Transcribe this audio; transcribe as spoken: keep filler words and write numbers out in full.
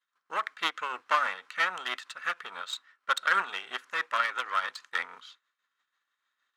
What people buy can lead to happiness, but only if they buy the right things.